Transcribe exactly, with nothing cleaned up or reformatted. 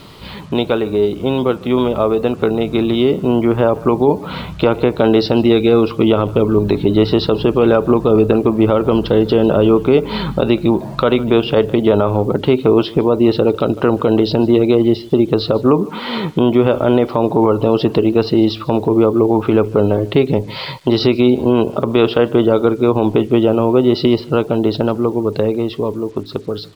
निकाले गए। इन भर्तियों में आवेदन करने के लिए जो है आप लोगों को क्या क्या कंडीशन दिया गया है उसको यहाँ पे आप लोग देखिए। जैसे सबसे पहले आप लोग आवेदन को बिहार कर्मचारी चयन आयोग के आधिकारिक वेबसाइट पे जाना होगा, ठीक है। उसके बाद ये सारा टर्म कंडीशन दिया गया है। जिस तरीके से आप लोग जो है अन्य फॉर्म को भरते हैं उसी तरीके से इस फॉर्म को भी आप लोगों को फिलअप करना है, ठीक है। जैसे कि अब वेबसाइट पर जाकर के होम पेज पर जाना होगा। जैसे ये सारा कंडीशन आप लोग को बताया गया, इसको आप लोग खुद से पढ़ सकते हैं।